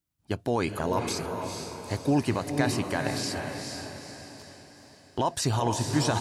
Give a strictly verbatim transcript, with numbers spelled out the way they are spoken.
ja poika, lapsi. He kulkivat käsi kädessä. Lapsi halusi pysähtyä